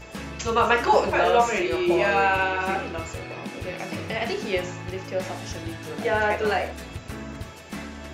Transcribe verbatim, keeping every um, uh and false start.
No, but Michael quite long already. Yeah. He loves Singapore. Okay, okay. And I think he has lived here sufficiently to like. Yeah, to like.